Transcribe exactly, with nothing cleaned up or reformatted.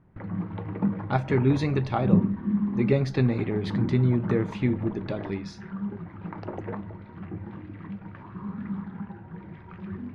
After losing the title, the Gangstanators continued their feud with the Dudleys.